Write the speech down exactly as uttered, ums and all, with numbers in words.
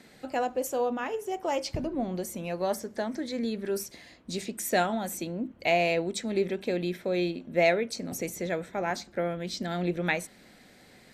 aquela pessoa mais eclética do mundo, assim. Eu gosto tanto de livros de ficção, assim. É, o último livro que eu li foi Verity, não sei se você já ouviu falar, acho que provavelmente não é um livro mais